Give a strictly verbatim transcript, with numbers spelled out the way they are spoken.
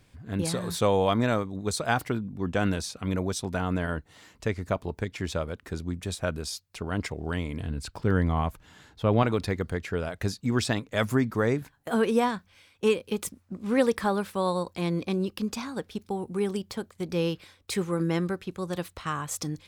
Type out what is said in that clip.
And yeah. so, so I'm going to whistle, after we're done this, I'm going to whistle down there, take a couple of pictures of it, because we've just had this torrential rain and it's clearing off. So I want to go take a picture of that, because you were saying every grave? Oh, yeah. It, it's really colorful, and, and you can tell that people really took the day to remember people that have passed, and